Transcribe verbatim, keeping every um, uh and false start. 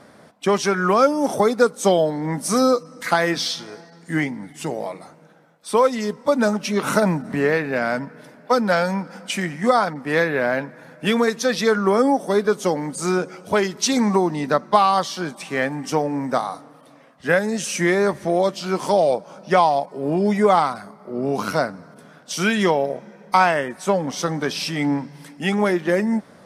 就是轮回的种子开始运作了。所以不能去恨别人，不能去怨别人，因为这些轮回的种子会进入你的八识田中的。人学佛之后要无怨无恨，只有爱众生的心，因为人